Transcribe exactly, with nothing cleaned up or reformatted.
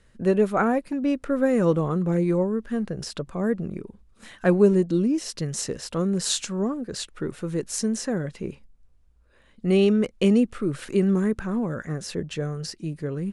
that if I can be prevailed on by your repentance to pardon you, I will at least insist on the strongest proof of its sincerity." "Name any proof in my power," answered Jones eagerly.